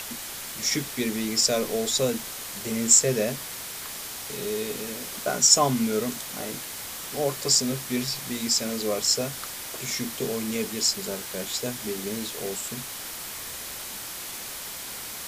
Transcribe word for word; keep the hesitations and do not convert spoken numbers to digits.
düşük bir bilgisayar olsa denilse de e, ben sanmıyorum. Yani orta sınıf bir bilgisayarınız varsa düşükte oynayabilirsiniz arkadaşlar. Bilginiz olsun.